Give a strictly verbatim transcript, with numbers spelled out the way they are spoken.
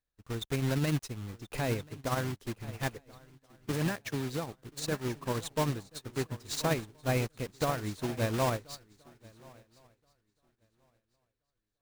who has been lamenting the decay of the diary-keeping habit, with a natural result that several correspondents have written to say that they have kept diaries all their lives.